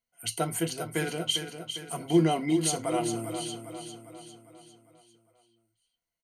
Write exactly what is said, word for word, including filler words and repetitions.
Estan fets de pedres amb una al mig separant-les.